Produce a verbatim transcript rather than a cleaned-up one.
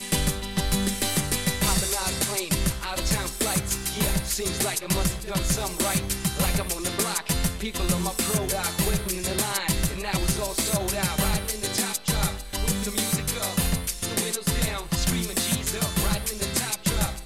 Hopping out of plane, out of town flights. Yeah, seems like I must have done something right. Like I'm on the block, people on my product waiting in the line, and now it's all sold out. Riding in the top drop, with the music up, the windows down, screaming G's up. Riding in the top drop,